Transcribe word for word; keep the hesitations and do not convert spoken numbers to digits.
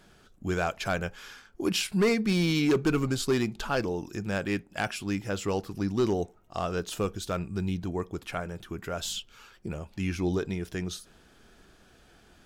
without China, which may be a bit of a misleading title in that it actually has relatively little uh, that's focused on the need to work with China to address, you know, the usual litany of things.